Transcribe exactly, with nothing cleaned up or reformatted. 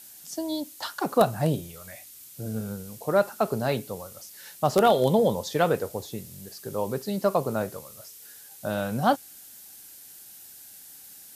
別に高くはないよね。うん、これは高くないと思います。まあそれは各々調べてほしいんですけど、別に高くないと思います。うん、な